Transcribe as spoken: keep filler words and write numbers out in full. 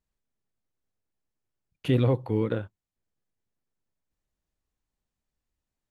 Que loucura.